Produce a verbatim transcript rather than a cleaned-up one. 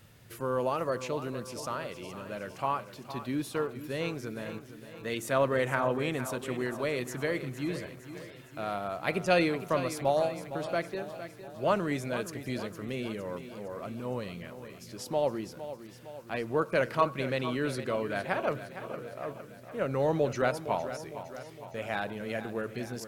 For a lot of our children in society, you know, that are taught to, to do certain things, and then they celebrate Halloween in such a weird way, it's very confusing. Uh, I can tell you from a small perspective, one reason that it's confusing for me, or, or annoying at least, a small reason. I worked at a company many years ago that had a, had a, a you know, normal dress policy. They had, you know, you had to wear business